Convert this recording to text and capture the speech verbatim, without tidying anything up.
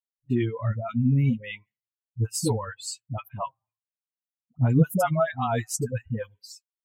two are about naming the source of help. I lift up my eyes to the hills.